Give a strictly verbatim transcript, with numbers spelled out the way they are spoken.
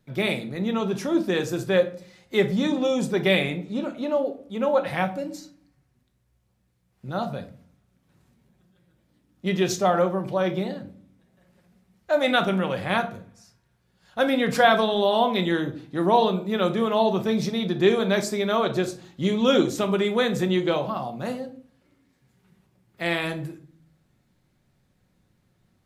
game. And you know, the truth is, is that if you lose the game, you know, you know, you know what happens? Nothing. You just start over and play again. I mean, nothing really happens. I mean, you're traveling along and you're you're rolling, you know, doing all the things you need to do, and next thing you know, it just, you lose. Somebody wins and you go, oh man. And